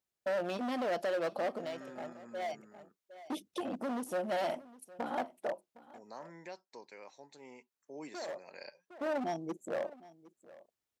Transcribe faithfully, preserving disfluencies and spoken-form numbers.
もうみんなで渡れば怖くないって感じで、一気に行くんですよね。バーッと。もう何百頭というか、本当に多いですよね、あれ。そうなんですよ。